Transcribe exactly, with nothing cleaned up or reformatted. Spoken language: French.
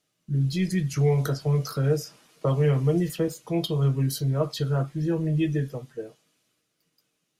Le dix-huit juin quatre-vingt-treize parut un manifeste contre-révolutionnaire tiré à plusieurs milliers d'exemplaires.